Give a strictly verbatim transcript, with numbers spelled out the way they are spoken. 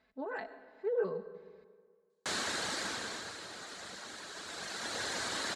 What? Who?